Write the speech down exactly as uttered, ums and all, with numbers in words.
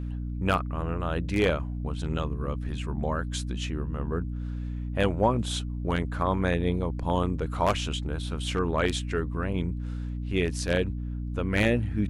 Not on an idea was another of his remarks that she remembered, and once, when commenting upon the cautiousness of Sir Leicester Grane, he had said, "The man who